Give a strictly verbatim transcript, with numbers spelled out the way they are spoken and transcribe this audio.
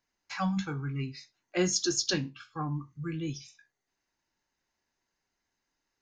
Counter-relief, as distinct from relief.